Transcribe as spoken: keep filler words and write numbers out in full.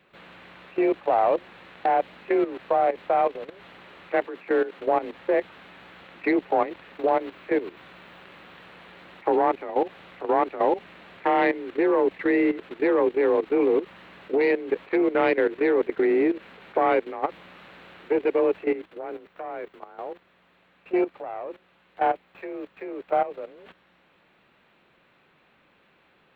Few clouds at two five thousand, temperature one six, dew point one two. Toronto, Toronto, time zero three zero zero Zulu, wind two niner zero degrees, five knots, visibility one five miles, few clouds at two two thousand.